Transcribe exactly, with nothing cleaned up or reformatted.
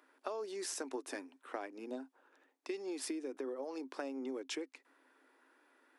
"Oh, you simpleton!" cried Nina. "Didn't you see that they were only playing you a trick?"